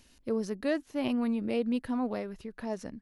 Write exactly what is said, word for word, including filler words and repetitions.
It was a good thing when you made me come away with your cousin.